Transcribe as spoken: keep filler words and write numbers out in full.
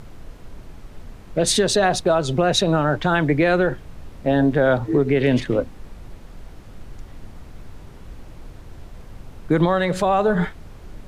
Let's just ask God's blessing on our time together, and uh, we'll get into it. Good morning, Father.